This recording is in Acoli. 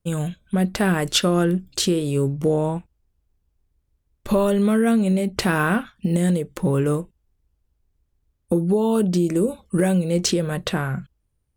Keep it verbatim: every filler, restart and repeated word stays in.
Nyo matar col tye i obwo. Pol ma rangine tar nen i polo. Obwo odilo rangine tye matar.